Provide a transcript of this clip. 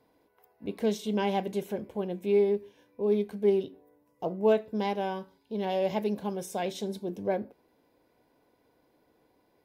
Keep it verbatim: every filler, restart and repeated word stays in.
because you may have a different point of view, or you could be a work matter, you know, having conversations with